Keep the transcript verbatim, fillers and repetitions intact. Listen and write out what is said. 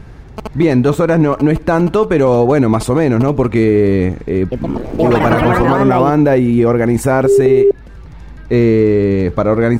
Bien, dos horas no, no es tanto, pero bueno, más o menos, ¿no? Porque eh, digo, para conformar una banda y organizarse, eh, para organizar